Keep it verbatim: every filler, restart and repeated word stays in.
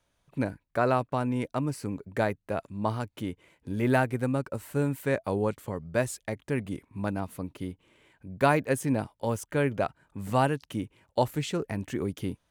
ꯅ ꯀꯥꯂꯥ ꯄꯥꯅꯤ ꯑꯃꯁꯨꯡ ꯒꯥꯏꯗꯇ ꯃꯍꯥꯛꯀꯤ ꯂꯤꯂꯥꯒꯤꯗꯃꯛ ꯐꯤꯜꯝꯐꯦꯌꯔ ꯑꯦꯋꯥꯔꯗ ꯐꯣꯔ ꯕꯦꯁꯠ ꯑꯦꯛꯇꯔꯒꯤ ꯃꯅꯥ ꯐꯪꯈꯤ꯫ ꯒꯥꯏꯗ ꯑꯁꯤꯅ ꯑꯣꯁꯀꯥꯔꯗ ꯚꯥꯔꯠꯀꯤ ꯑꯣꯐꯤꯁꯤꯌꯦꯜ ꯑꯦꯟꯇ꯭ꯔꯤ ꯑꯣꯏꯈꯤ꯫